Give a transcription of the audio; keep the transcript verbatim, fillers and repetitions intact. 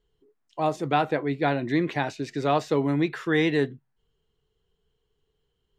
also about that we got on Dreamcasters, because also when we created